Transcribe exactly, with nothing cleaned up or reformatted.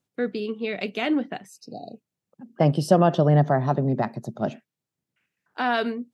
for being here again with us today. Thank you so much, Alina, for having me back. It's a pleasure. Um,